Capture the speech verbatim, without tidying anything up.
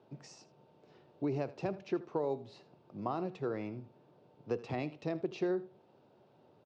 We have temperature probes monitoring the tank temperature,